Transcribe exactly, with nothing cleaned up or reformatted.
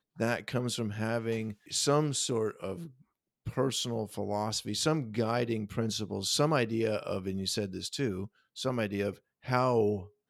that comes from having some sort of personal philosophy, some guiding principles, some idea of, and you said this too, some idea of how